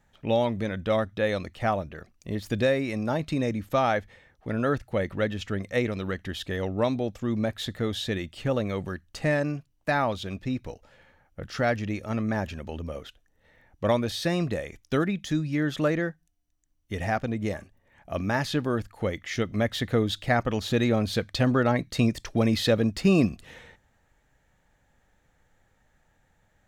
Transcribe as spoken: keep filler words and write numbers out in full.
long been a dark day on the calendar. It's the day in nineteen eighty-five when an earthquake registering eight on the Richter scale rumbled through Mexico City, killing over ten thousand people, a tragedy unimaginable to most. But on the same day, thirty-two years later, it happened again. A massive earthquake shook Mexico's capital city on September nineteenth, twenty seventeen.